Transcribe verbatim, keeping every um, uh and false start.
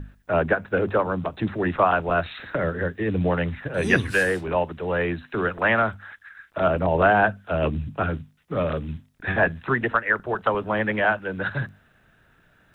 Uh, got to the hotel room about two forty-five last or in the morning uh, yesterday with all the delays through Atlanta uh, and all that. Um, I um, had three different airports I was landing at, and